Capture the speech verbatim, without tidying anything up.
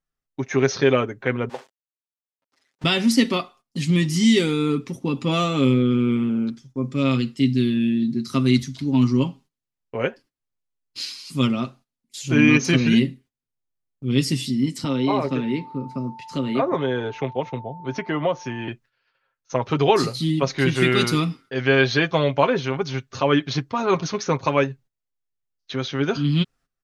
Ou tu resterais là, quand même là-dedans? Bah, je sais pas. Je me dis euh, pourquoi pas, euh, pourquoi pas arrêter de, de travailler tout court un jour. Ouais. Voilà. J'en ai marre C'est de c'est fini? travailler. Oui, c'est fini. Travailler, Ah, ok. travailler, quoi. Enfin, plus travailler, Ah non, quoi. mais je comprends, je comprends. Mais tu sais que moi, c'est c'est un peu Tu, drôle tu, parce que tu fais quoi, je, toi? eh bien, j'allais t'en parler. Je, en fait, je travaille. J'ai pas l'impression que c'est un travail. Tu vois ce que je veux dire? Mhm.